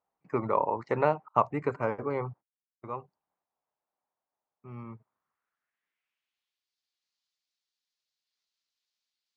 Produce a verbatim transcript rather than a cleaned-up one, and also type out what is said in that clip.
Cường độ cho nó hợp với cơ thể của em, được hông? Ừm.